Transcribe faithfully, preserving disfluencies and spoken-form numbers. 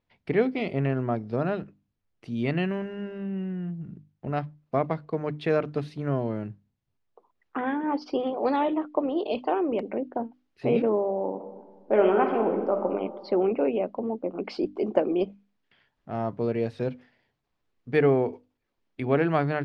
Creo que en el McDonald's tienen un, unas papas como cheddar tocino, weón. Ah, sí, una vez las comí, estaban bien ricas, ¿Sí? pero, pero no las he vuelto a comer. Según yo, ya como que no existen también. Ah, podría ser. Pero igual el McDonald's